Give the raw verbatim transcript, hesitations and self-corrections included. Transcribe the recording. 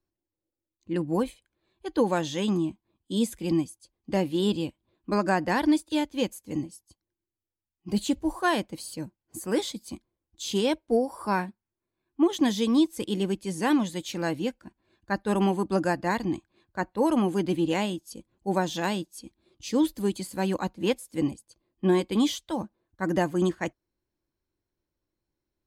Любовь – это уважение, искренность, доверие, благодарность и ответственность. Да чепуха это все, слышите? Чепуха. Можно жениться или выйти замуж за человека, которому вы благодарны, которому вы доверяете, уважаете, чувствуете свою ответственность, но это ничто, когда вы не хотите.